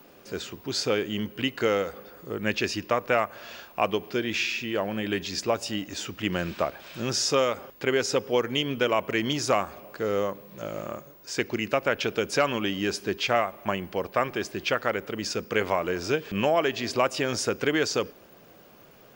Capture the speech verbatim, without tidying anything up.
supusă implică necesitatea adoptării și a unei legislații suplimentare. Însă trebuie să pornim de la premiza că uh, securitatea cetățeanului este cea mai importantă, este cea care trebuie să prevaleze. Noua legislație însă trebuie să